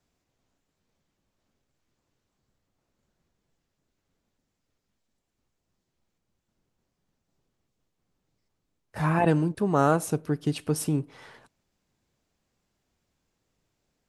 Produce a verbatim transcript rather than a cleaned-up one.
Cara, é muito massa, porque, tipo assim,